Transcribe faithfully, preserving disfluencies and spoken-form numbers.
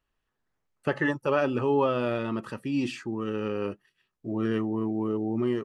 فاكر انت بقى اللي هو ما تخافيش و... و... و... و... وم-